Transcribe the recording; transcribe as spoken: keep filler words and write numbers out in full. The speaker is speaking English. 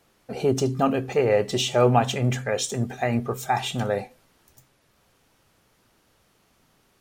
He did not appear to show much interest in playing professionally.